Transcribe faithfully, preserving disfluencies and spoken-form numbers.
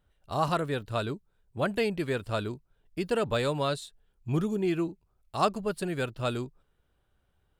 ఆహార వ్యర్థాలు, వంట ఇంటి వ్యర్థాలు, ఇతర బయోమాస్, మురుగునీరు, ఆకుపచ్చని వ్యర్థాలు.